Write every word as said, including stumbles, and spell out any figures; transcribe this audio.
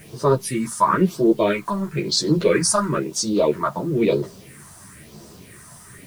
法治、反腐敗、公平選舉、新聞自由同埋保護人